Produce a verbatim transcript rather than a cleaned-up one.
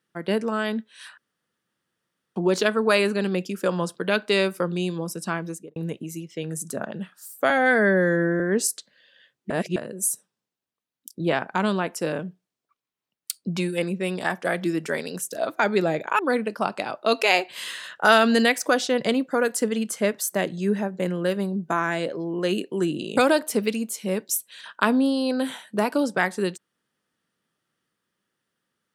our deadline. Whichever way is going to make you feel most productive. For me, most of the times, it's getting the easy things done first. Because, yeah, I don't like to do anything after I do the draining stuff. I'd be like, I'm ready to clock out. Okay. Um, the next question, any productivity tips that you have been living by lately? Productivity tips. I mean, that goes back to the